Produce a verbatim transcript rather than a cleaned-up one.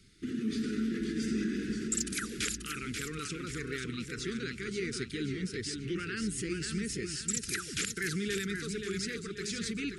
Arrancaron las obras de rehabilitación de la calle Ezequiel Montes. Durarán seis meses. Tres mil elementos de policía y protección civil